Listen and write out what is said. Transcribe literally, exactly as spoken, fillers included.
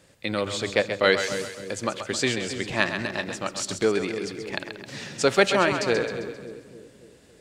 in order to get both as much precision as we can and as much stability as we can. So if we're trying to